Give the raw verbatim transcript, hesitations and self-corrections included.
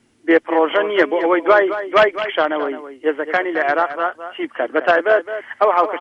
بێپڕۆژە نییە بۆ ئەوەی دوای دوای کشانەوەی هێزەکانی لە عێراقدا چی بکات بەتایبەت ئەو هاوکە